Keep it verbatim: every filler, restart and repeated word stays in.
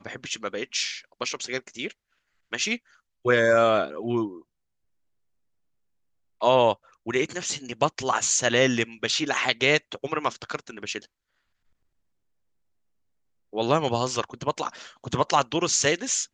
بحبش، ما بقتش بشرب سجاير كتير. ماشي. و... و... اه ولقيت نفسي اني بطلع السلالم بشيل حاجات عمري ما افتكرت اني بشيلها. والله ما بهزر، كنت بطلع كنت بطلع الدور السادس.